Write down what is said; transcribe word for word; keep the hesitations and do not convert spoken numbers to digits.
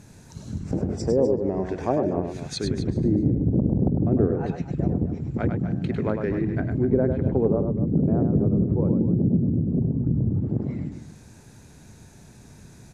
The sail is mounted high enough so you can see under it. I can keep it like that. We could actually pull it up the mast another foot.